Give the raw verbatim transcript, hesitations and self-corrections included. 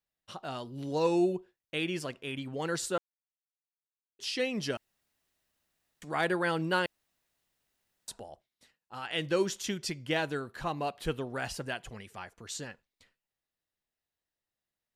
uh, low eighties, like eighty-one or so. Changeup right around nine. Fastball. Uh, and those two together come up to the rest of that twenty-five percent.